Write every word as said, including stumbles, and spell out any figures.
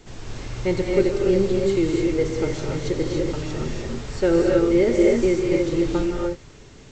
and to put it into this function, into the G function. So this is the G function.